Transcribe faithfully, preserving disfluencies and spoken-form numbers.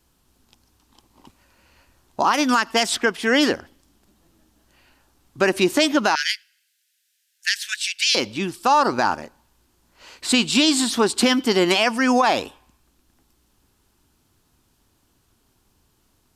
Well, I didn't like that scripture either. But if you think about it, that's what you did. You thought about it. See, Jesus was tempted in every way.